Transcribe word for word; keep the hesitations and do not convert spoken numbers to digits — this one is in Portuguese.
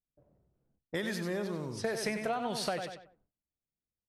Eles mesmos... Você entrar no site